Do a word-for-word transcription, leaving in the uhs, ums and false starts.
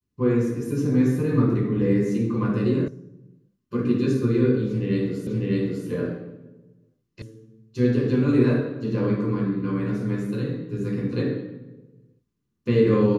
Pues este semestre matriculé cinco materias porque yo estudio ingeniería industri- ingeniería industrial. Yo, ya, yo en realidad, yo ya voy como en noveno semestre desde que entré, pero